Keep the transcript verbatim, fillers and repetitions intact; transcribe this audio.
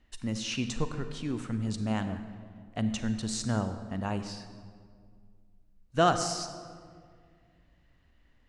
She took her cue from his manner and turned to snow and ice. Thus,